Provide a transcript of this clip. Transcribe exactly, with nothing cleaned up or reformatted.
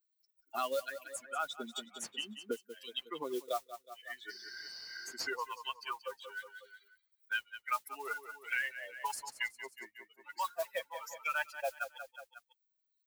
Ale aj keď si dáš ten skin, tak to nikoho netrápia, že si si ho zaplatil, takže neviem, gratulujem, hej, to som si zjustil. Mohol si to radšej dať.